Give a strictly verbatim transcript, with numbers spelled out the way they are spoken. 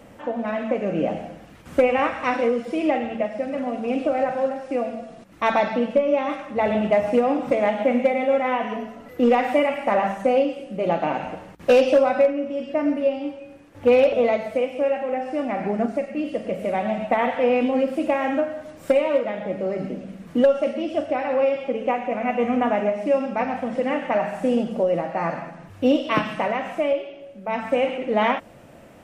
con anterioridad. Se va a reducir la limitación de movimiento de la población. A partir de ya, la limitación se va a extender el horario y va a ser hasta las seis de la tarde. Eso va a permitir también que el acceso de la población a algunos servicios que se van a estar eh, modificando sea durante todo el día. Los servicios que ahora voy a explicar que van a tener una variación van a funcionar hasta las cinco de la tarde y hasta las seis va a ser la